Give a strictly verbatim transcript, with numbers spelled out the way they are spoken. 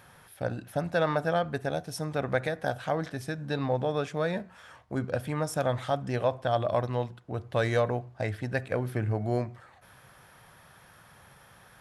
فال- فانت لما تلعب بثلاثة سنتر باكات هتحاول تسد الموضوع ده شوية، ويبقى في مثلا حد يغطي على ارنولد وتطيره، هيفيدك قوي في الهجوم.